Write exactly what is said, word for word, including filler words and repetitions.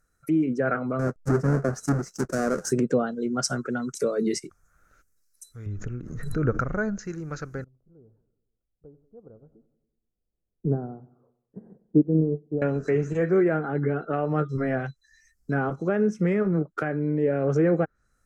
tapi jarang banget. Biasanya pasti di sekitar segituan, lima sampai enam kilo aja sih. Wih, itu, itu udah keren sih, lima sampai enam kilo ya. Pace-nya berapa sih? Nah, itu nih yang pace-nya tuh yang agak lama sebenarnya. Nah, aku kan sebenarnya bukan ya maksudnya bukan